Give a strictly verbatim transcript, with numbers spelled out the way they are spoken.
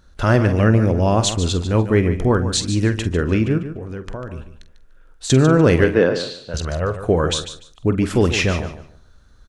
Time in learning the lost was of no great importance either to their leader or their party. Sooner or later this, as a matter of course, would be fully shown.